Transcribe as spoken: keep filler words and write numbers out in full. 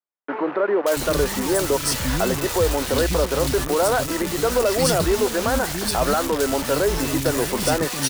Al contrario, va a estar recibiendo al equipo de Monterrey para cerrar temporada y visitando Laguna, abriendo semana. Hablando de Monterrey, visitan los Sultanes